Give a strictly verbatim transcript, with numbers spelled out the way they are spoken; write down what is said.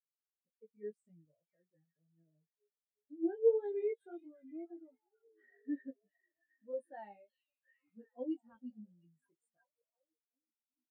If you're single, for example, and you're like, when will I meet someone? We'll say, you're always happy when you least expect it.